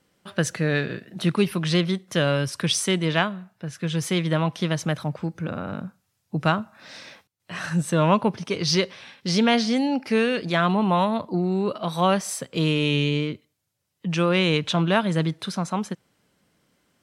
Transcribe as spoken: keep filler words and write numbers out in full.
Parce que du coup, il faut que j'évite euh, ce que je sais déjà, parce que je sais évidemment qui va se mettre en couple euh, ou pas. C'est vraiment compliqué. J'ai, j'imagine qu'il y a un moment où Ross et Joey et Chandler, ils habitent tous ensemble. C'est...